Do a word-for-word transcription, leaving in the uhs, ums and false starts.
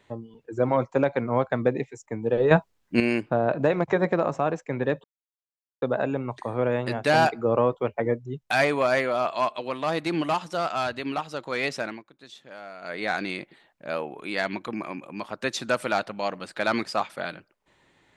يعني زي ما قلت لك ان هو كان بادئ في اسكندريه، امم فدايما كده كده اسعار اسكندريه بتبقى اقل من القاهره يعني عشان ده الايجارات والحاجات دي. ايوه ايوه آه آه، والله دي ملاحظه آه دي ملاحظه كويسه. انا ما كنتش آه يعني آه يعني ما كن- ما خدتش ده في الاعتبار، بس كلامك صح فعلا.